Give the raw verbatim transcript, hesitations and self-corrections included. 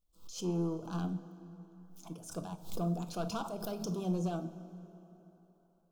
to, um, I guess, go back, going back to our topic, right, to be in the zone.